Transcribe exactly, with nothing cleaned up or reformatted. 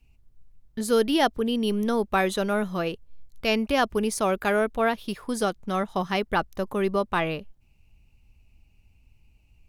যদি আপুনি নিম্ন উপাৰ্জনৰ হয়, তেন্তে আপুনি চৰকাৰৰ পৰা শিশু যত্নৰ সহায় প্ৰাপ্ত কৰিব পাৰে।